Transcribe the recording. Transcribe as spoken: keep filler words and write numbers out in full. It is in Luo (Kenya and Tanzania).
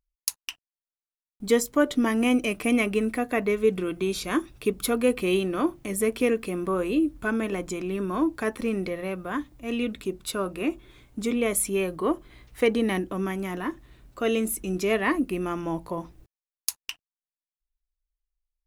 Josport mang'eny e Kenya gin kaka David Rudisha, Kipchoge Keino, Ezekiel Kemboi, Pamela Jelimo, Catherine Ndereba, Eliud Kipchoge, Julius Yego, Ferdinand Omanyala, Collins Injera gi mamoko.